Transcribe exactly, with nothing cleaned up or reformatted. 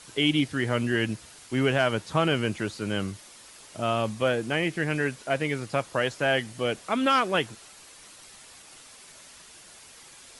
eighty-three hundred, we would have a ton of interest in him. Uh, but ninety-three hundred, I think, is a tough price tag. But I'm not like